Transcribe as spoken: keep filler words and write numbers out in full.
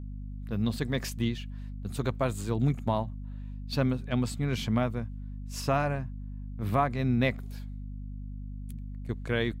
portanto, não sei como é que se diz, portanto, sou capaz de dizê-lo muito mal. Chama, é uma senhora chamada Sarah Wagenknecht, que eu creio